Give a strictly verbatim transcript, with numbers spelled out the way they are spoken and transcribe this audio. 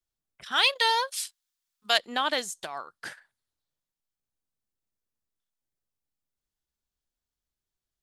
Kind of, but not as dark.